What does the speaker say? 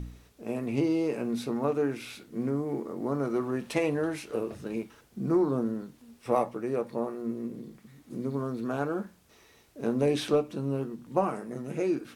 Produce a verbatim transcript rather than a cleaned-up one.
And he and some others knew one of the retainers of the Newland property up on Newland's Manor, and they slept in the barn, in the hay